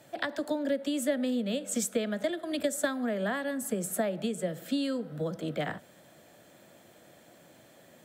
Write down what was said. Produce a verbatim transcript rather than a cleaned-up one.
Ato concretiza mehine sistema telecomunicação relaran se sai desafio botida.